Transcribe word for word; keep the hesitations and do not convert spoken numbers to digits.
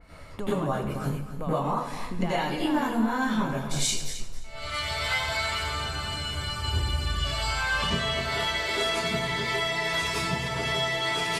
دنبال میکنیم. با ما در این برنامه همراه باشید.